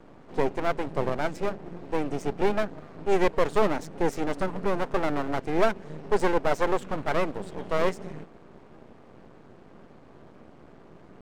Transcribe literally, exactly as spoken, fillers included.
que hay temas de intolerancia, de indisciplina y de personas que si no están cumpliendo con la normatividad, pues se les va a hacer los comparendos. Entonces,